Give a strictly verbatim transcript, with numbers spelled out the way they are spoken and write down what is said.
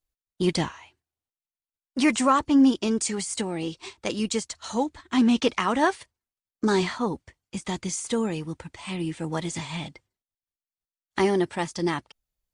you die. You're dropping me into a story that you just hope I make it out of? My hope is that this story will prepare you for what is ahead. Iona pressed a napkin.